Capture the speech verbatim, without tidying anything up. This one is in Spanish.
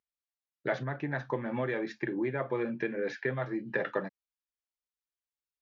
Las máquinas con memoria distribuida pueden tener esquemas de interconexión.